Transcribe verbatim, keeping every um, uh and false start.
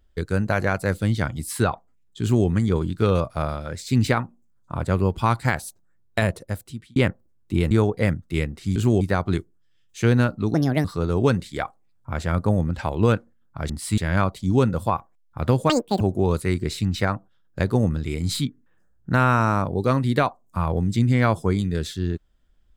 也跟大家再分享一次啊，就是我们有一个呃信箱啊，叫做 podcast at f t p m 点 com 点 t， 就是我 T W。所以呢，如果你有任何的问题啊啊，想要跟我们讨论啊，想要提问的话啊，都欢迎透过这个信箱来跟我们联系。那我刚刚提到啊，我们今天要回应的是